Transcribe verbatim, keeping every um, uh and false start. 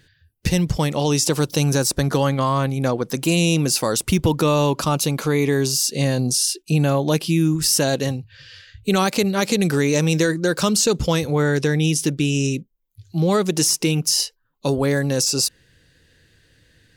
pinpoint all these different things that's been going on, you know, with the game as far as people go, content creators, and, you know, like you said, and, you know, I can I can agree. I mean, there there comes to a point where there needs to be more of a distinct awareness as